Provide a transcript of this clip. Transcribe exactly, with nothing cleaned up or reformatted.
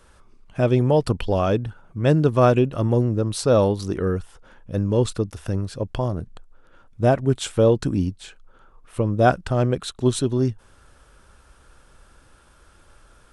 Having multiplied, men divided among themselves the earth and most of the things upon it. That which fell to each, from that time exclusively,